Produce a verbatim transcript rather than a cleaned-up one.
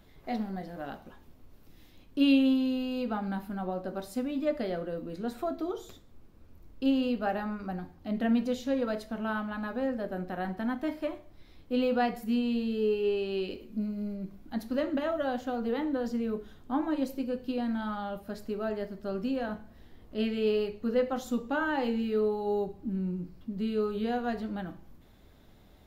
És molt més agradable. I vam anar a fer una volta per Sevilla, que ja haureu vist les fotos, i vàrem, bueno, entremig d'això jo vaig parlar amb l'Anabel de Tantarantanateje i li vaig dir, ens podem veure això el divendres? I diu, home, jo estic aquí en el festival ja tot el dia. I dic, poder per sopar? I diu, diu, ja vaig, bueno,